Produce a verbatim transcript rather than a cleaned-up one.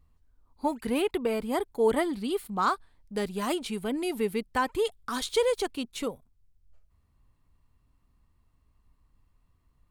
હું great barrier coral રીફમાં દરિયાઈ જીવનની વિવિધતાથી આશ્ચર્યચકિત છું.